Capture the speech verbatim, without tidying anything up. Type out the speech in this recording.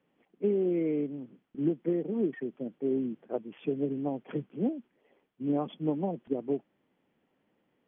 Et le Pérou, c'est un pays traditionnellement chrétien, mais en ce moment, il y a beaucoup